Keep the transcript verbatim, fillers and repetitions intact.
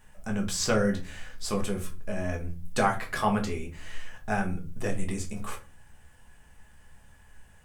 an absurd sort of um, dark comedy, um, then it is incredible.